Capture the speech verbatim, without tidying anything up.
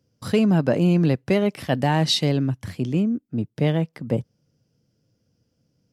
ברוכים הבאים לפרק חדש של מתחילים מפרק ב'.